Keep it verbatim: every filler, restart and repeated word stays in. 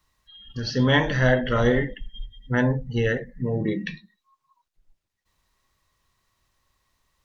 The cement had dried when he moved it.